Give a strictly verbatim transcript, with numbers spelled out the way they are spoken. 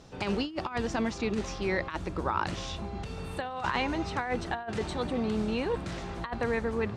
And we are the summer students here at the garage. So I am in charge of the children and youth at the Riverwood